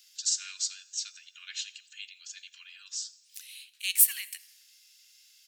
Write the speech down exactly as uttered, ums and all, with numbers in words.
to sale so, so that you're not actually competing with anybody else. Excellent.